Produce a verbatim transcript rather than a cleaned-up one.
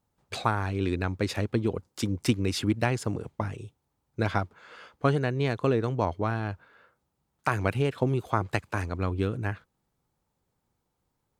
พลายหรือนำไปใช้ประโยชน์จริงๆในชีวิตได้เสมอไปนะครับเพราะฉะนั้นเนี่ยก็เลยต้องบอกว่าต่างประเทศเขามีความแตกต่างกับเราเยอะนะ